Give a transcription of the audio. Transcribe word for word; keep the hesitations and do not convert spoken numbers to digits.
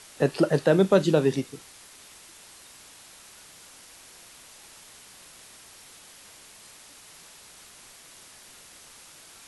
Elle te- elle t'a même pas dit la vérité.